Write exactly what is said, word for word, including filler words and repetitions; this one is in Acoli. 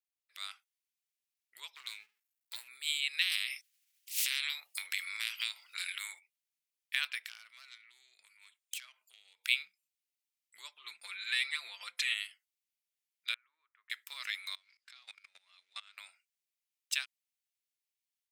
ba gwok lum omine calo obimako lalur ento i kare ma lalur onwong cok oo piny gwok lum olenge woko tenge lalur otuko ki poto i ngom ka onwongo awano cak